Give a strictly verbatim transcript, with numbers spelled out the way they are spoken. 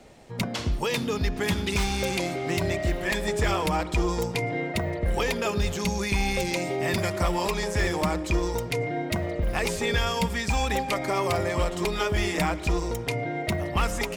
Wendo nipendi, mimi kipenzi cha watu. Wenda unijui, enda kawaulize watu. Naishi nao vizuri mpaka wale watu na viatu.